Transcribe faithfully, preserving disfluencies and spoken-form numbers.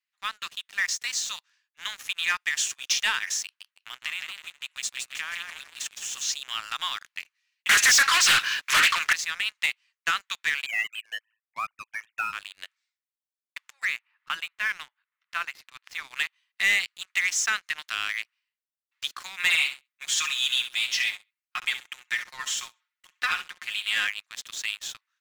quando Hitler stesso non finirà per suicidarsi, mantenendo quindi questo incarico indiscusso sino alla morte. La stessa cosa vale complessivamente tanto per Lenin quanto per Stalin. Eppure, all'interno di tale situazione è interessante notare di come Mussolini invece abbia avuto un percorso tutt'altro che lineare in questo senso.